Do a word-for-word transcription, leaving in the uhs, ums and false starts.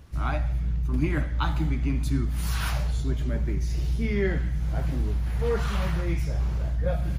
All right, from here, I can begin to switch my base here. I can reverse my base, I can back up.